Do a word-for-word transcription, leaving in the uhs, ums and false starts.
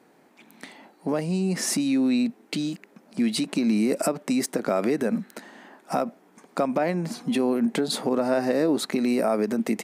वहीं सी you E T U जी के लिए अब तीस तक आवेदन। अब कंबाइंड जो एंट्रेंस हो रहा है उसके लिए आवेदन तिथि